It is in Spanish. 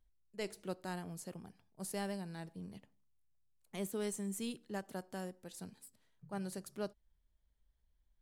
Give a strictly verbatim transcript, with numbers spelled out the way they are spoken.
de explotar a un ser humano, o sea, de ganar dinero. Eso es en sí la trata de personas, cuando se explota.